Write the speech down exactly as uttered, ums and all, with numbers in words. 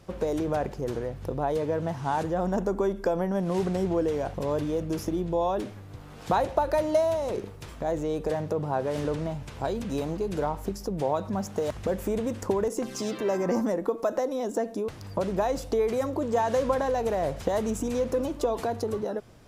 पहली बार खेल रहे हैं तो भाई अगर मैं हार जाऊँ ना तो कोई कमेंट में नूब नहीं बोलेगा। और ये दूसरी बॉल भाई पकड़ ले। गाइस एक रन तो भागा इन लोग ने। भाई गेम के ग्राफिक्स तो बहुत मस्त है बट फिर भी थोड़े से चीप लग रहे हैं मेरे को, पता नहीं ऐसा क्यों। और गाइस स्टेडियम कुछ ज़्यादा ही बड़ा लग रहा है, शायद इसीलिए तो नहीं चौका चले जा रहा।